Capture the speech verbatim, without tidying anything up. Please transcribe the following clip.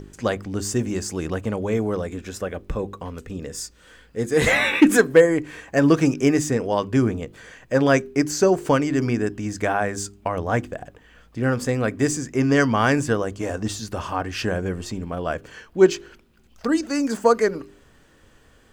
like lasciviously, like in a way where like it's just like a poke on the penis. It's it's a very and looking innocent while doing it, and like it's so funny to me that these guys are like that. Do you know what I'm saying? Like this is in their minds. They're like, yeah, this is the hottest shit I've ever seen in my life. Which three things fucking